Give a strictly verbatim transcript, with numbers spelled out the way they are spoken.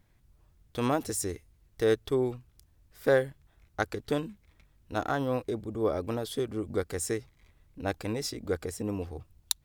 Tomatese, tɛɛtoo, fɛr, akɛton, na anyon ebu do wɔ agona so eduru gua kɛse, na kane si gua kɛse no mu hɔ.